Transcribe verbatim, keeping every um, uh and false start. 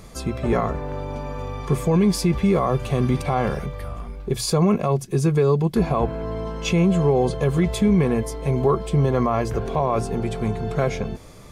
C P R. Performing C P R can be tiring. If someone else is available to help, change roles every two minutes and work to minimize the pause in between compressions.